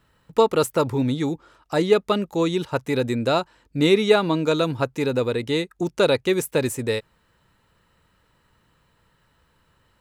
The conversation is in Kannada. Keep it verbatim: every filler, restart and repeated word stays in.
ಉಪಪ್ರಸ್ಥಭೂಮಿಯು ಅಯ್ಯಪ್ಪನ್ಕೋಯಿಲ್ ಹತ್ತಿರದಿಂದ ನೇರಿಯಾಮಂಗಲಂ ಹತ್ತಿರದವರೆಗೆ ಉತ್ತರಕ್ಕೆ ವಿಸ್ತರಿಸಿದೆ.